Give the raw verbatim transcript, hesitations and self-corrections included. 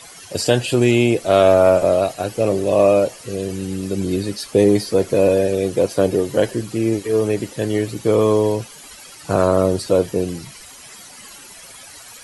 Essentially, uh, I've done a lot in the music space. Like I got signed to a record deal maybe ten years ago. Um, so I've been